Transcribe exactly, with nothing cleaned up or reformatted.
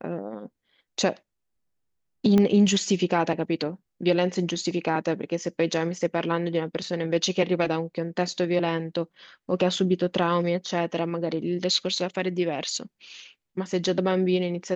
eh, cioè in- ingiustificata, capito? Violenza ingiustificata, perché se poi già mi stai parlando di una persona invece che arriva da un contesto violento o che ha subito traumi, eccetera, magari il discorso da fare è diverso. Ma se già da bambino inizia